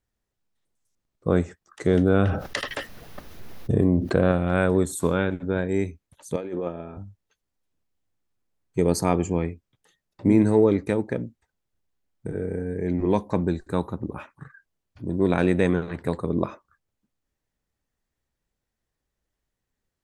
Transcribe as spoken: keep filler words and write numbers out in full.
طيب كده انت عاوز سؤال بقى ايه؟ سؤال يبقى يبقى صعب شوية. مين هو الكوكب آه، الملقب بالكوكب الأحمر؟ بنقول عليه دايما الكوكب الأحمر.